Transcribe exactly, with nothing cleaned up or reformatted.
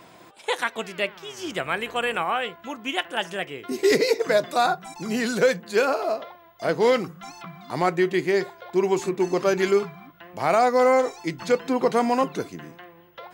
কাকতি দা কি জি ধেমালি কৰে নহয় মোৰ বিৰাট লাজ লাগে বেটা নিৰ্লজ্জ এখন আমাৰ ডিউটি শেষ তোৰ বস্তু তোক গতাই দিলো ভাড়া ঘৰৰ ইজ্জত তোৰ কথা মনত ৰাখিবি